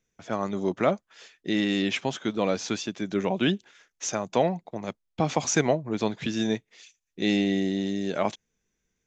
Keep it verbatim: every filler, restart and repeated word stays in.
faire un nouveau plat. Et je pense que dans la société d'aujourd'hui, c'est un temps qu'on n'a pas forcément le temps de cuisiner. Et alors,